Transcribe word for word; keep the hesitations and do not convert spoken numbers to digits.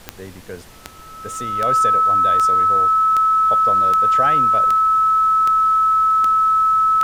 be because the C E O said it one day, so we've all hopped on the, the train. But